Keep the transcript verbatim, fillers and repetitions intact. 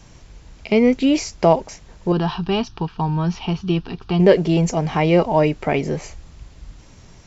energy stocks were the best performers as they extended gains on higher oil prices